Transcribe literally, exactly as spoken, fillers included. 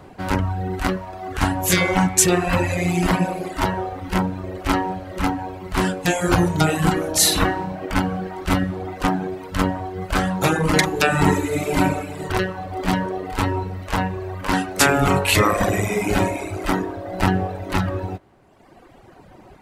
The day there went away, decay.